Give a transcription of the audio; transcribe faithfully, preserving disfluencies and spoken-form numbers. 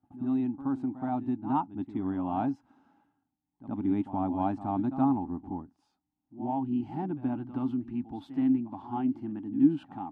million person crowd did not materialize. W H Y Y's Tom McDonald reports. While he had about a dozen people standing behind him at a news conference,